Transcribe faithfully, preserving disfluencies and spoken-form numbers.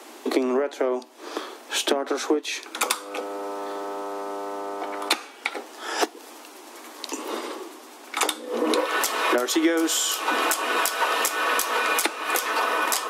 Looking retro starter switch. There she goes.